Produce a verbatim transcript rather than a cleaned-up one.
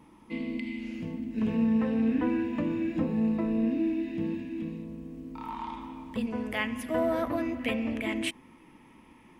Bin ganz Ohr und bin ganz